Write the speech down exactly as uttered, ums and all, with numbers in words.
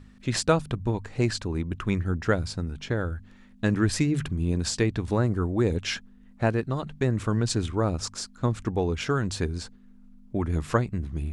He stuffed a book hastily between her dress and the chair, and received me in a state of languor which, had it not been for Missus Rusk's comfortable assurances, would have frightened me.